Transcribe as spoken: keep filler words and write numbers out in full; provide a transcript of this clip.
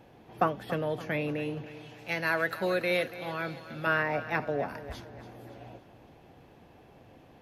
functional training, and I record it on my Apple Watch.